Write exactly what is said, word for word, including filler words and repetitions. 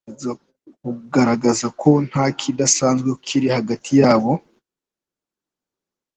kugaragaza ko nta kidasanzwe kiri hagati yabo.